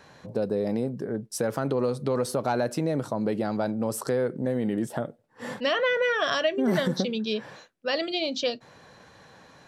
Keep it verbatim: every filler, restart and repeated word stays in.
داده. یعنی صرفا درست, درست و غلطی نمیخوام بگم و نسخه نمی نویسم. نه نه نه آره میدونم چی میگی، ولی میدونین چه